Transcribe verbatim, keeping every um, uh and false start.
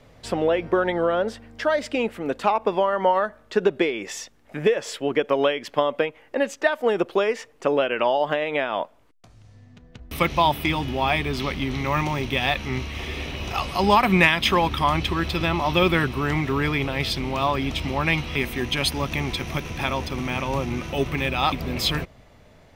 Some leg burning runs. Try skiing from the top of R M R to the base. This will get the legs pumping, and it's definitely the place to let it all hang out. Football field wide is what you normally get, and a lot of natural contour to them, although they're groomed really nice and well each morning. If you're just looking to put the pedal to the metal and open it up, then certainly